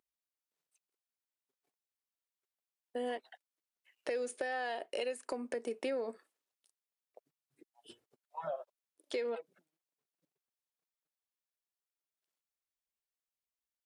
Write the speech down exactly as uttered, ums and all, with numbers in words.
Ah, ¿te gusta? ¿Eres competitivo? Qué bueno.